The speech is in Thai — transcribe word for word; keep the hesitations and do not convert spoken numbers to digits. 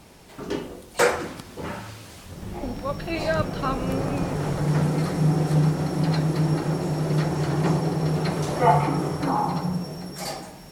ผมก็พยายามทำ